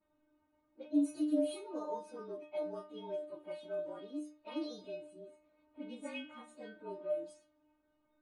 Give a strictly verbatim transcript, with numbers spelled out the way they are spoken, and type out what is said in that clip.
The institution will also look at working with professional bodies and agencies to design custom programs.